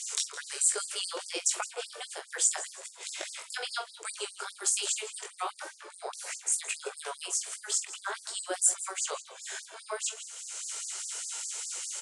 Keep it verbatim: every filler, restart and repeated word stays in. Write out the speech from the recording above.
Schofield, it's Friday, November seventh. Coming up, we'll bring you a conversation with Robert Moore, Central Illinois' first Black U S Marshal. Marshal.